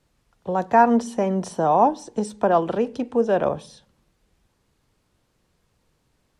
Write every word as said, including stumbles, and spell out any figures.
La carn sense os és per al ric i poderós.